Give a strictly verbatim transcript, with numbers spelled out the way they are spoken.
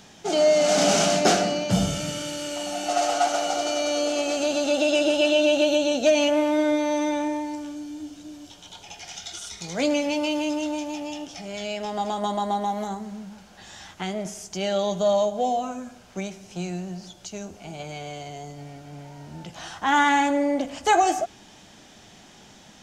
Spring came, and still the war refused to end. And there was